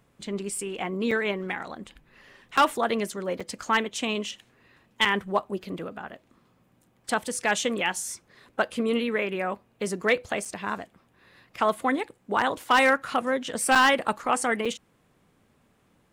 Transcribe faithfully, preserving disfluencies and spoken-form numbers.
D C and near in Maryland, how flooding is related to climate change, and what we can do about it. Tough discussion, yes, but community radio is a great place to have it. California wildfire coverage aside, across our nation,